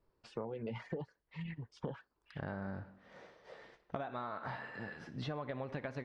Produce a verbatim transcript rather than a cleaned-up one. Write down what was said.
quindi Eh, vabbè, ma eh, diciamo che molte case